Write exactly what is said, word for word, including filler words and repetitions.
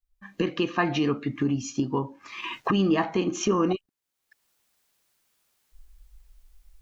perché fa il giro più turistico. Quindi attenzione.